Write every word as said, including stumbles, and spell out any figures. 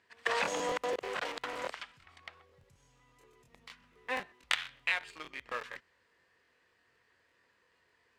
Absolutely perfect.